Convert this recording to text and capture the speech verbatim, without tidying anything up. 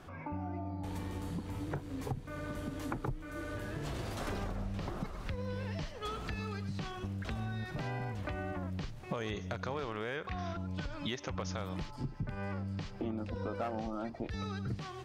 Oye, acabo de volver y esto ha pasado. Y nos explotamos una vez que...